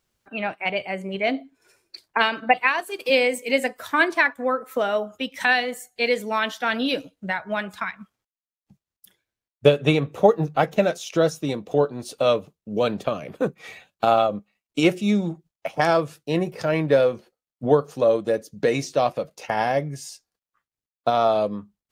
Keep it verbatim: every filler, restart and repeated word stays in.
you know, edit as needed. Um, but as it is, it is a contact workflow because it is launched on you that one time. The, the important, I cannot stress the importance of one time. um, if you have any kind of workflow that's based off of tags, um,